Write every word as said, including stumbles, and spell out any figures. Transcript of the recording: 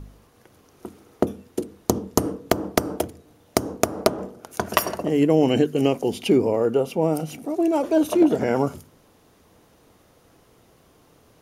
Yeah, you don't want to hit the knuckles too hard. That's why it's probably not best to use a hammer.